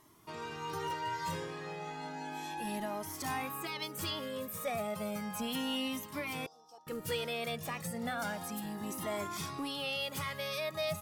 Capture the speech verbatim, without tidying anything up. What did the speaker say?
It all starts seventeen seventies, Brit completed in tax and naughty. We said we ain't having this.